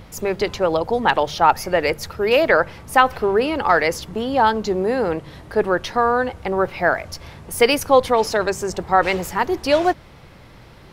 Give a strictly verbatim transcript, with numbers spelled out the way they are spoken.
moved it to a local metal shop so that its creator, South Korean artist Bi Young Daemun, could return and repair it. The city's Cultural Services Department has had to deal with